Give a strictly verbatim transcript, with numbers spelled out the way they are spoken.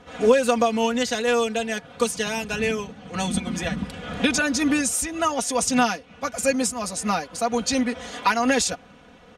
Uwezo ambao umeonyesha leo ndani ya kikosi cha Yanga leo unauzungumziaje? Dita Nchimbi sina wasiwasi naye. Mpaka sasa hivi sina wasiwasi naye kwa sababu Nchimbi anaonyesha